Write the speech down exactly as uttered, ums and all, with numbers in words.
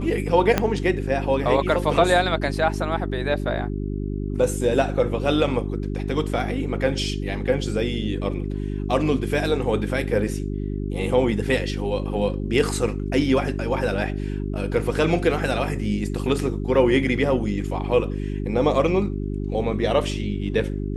هو جاي هو مش جاي دفاع، هو هو كارفاخال يعني ما كانش احسن واحد بيدافع يعني، بس لا كارفاخال لما كنت بتحتاجه دفاعي ما كانش يعني ما كانش زي ارنولد. ارنولد فعلا هو دفاعي كارثي يعني، هو ما بيدافعش، هو هو بيخسر اي واحد اي واحد على واحد. كارفاخال ممكن واحد على واحد يستخلص لك الكرة ويجري بيها ويرفعها لك، انما ارنولد هو ما بيعرفش يدافع.